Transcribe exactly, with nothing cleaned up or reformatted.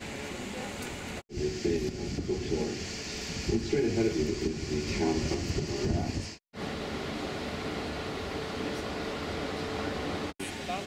And straight ahead of you is the town of Grass.